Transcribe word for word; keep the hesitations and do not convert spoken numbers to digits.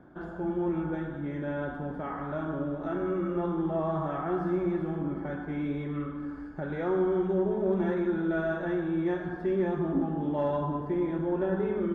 جاءتكم البينات فاعلموا أن الله عزيز حكيم هل ينظرون إلا أن يأتيهم الله في ظلل